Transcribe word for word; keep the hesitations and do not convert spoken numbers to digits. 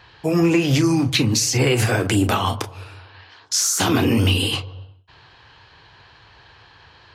Only you can save her, Bebop. Summon me.